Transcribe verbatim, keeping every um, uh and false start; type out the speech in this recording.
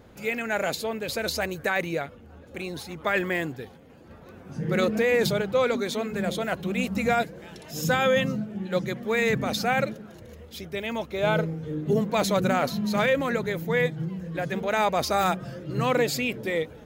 Tiene una razón de ser sanitaria, principalmente. Pero ustedes, sobre todo los que son de las zonas turísticas, saben lo que puede pasar si tenemos que dar un paso atrás. Sabemos lo que fue la temporada pasada. No resiste